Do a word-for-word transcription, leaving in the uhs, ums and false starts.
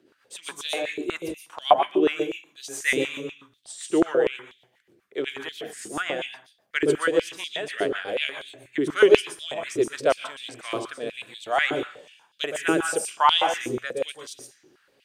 So would say it's probably the same story with a different slant, but it's where this team is right now. Yeah, he was clearly disappointed. He said missed opportunities cost him, and I think he was right. But it's not surprising that's what this